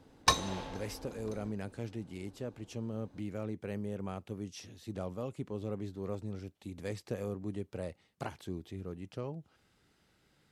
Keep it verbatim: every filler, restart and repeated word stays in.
dvesto eurami na každé dieťa, pričom bývalý premiér Matovič si dal veľký pozor, aby zdôraznil, že tých dvesto eur bude pre pracujúcich rodičov.